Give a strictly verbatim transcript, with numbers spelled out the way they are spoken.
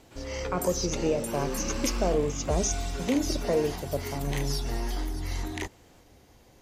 Από τις διατάξεις της παρούσας δεν προκαλείται δαπάνη.